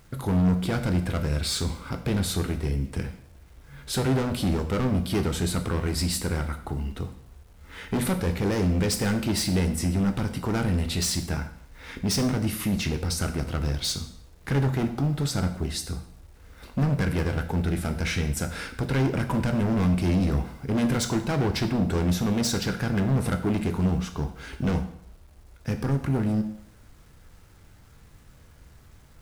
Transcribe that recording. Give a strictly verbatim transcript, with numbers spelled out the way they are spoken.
con un'occhiata di traverso, appena sorridente. Sorrido anch'io, però mi chiedo se saprò resistere al racconto. Il fatto è che lei investe anche i silenzi di una particolare necessità. Mi sembra difficile passarvi attraverso. Credo che il punto sarà questo. Non per via del racconto di fantascienza, potrei raccontarne uno anche io, e mentre ascoltavo ho ceduto e mi sono messo a cercarne uno fra quelli che conosco. No, è proprio l'in...